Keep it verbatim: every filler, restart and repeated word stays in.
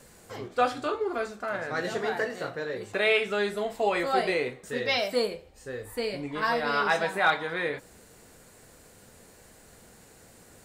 Então acho que todo mundo vai chutar ela. Mas deixa eu mentalizar, peraí. três, dois, um, foi. Eu fui B. Fui B. C. C. C. Ninguém foi A. Ai, vai ser A, quer ver?